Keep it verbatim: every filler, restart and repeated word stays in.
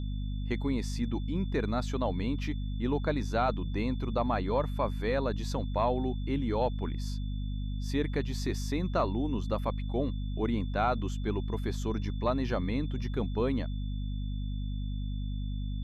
reconhecido internacionalmente e localizado dentro da maior favela de São Paulo, Heliópolis. Cerca de sessenta alunos da Fapcom, orientados pelo professor de planejamento de campanha